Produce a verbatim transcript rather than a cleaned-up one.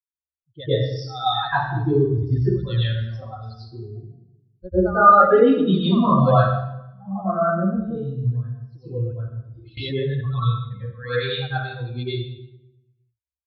gets uh, has to deal with the disciplinary side of school. But uh, but even in him, I'm like, oh, I remember being like sort of like a kid and kind of free, having a weird